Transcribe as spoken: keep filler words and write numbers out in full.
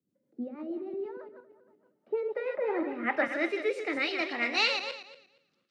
気合い入れるよ。県大会まであと数日しかないんだからね。